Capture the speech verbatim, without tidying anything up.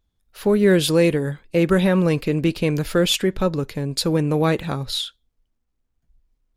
Four years later, Abraham Lincoln became the first Republican to win the White House.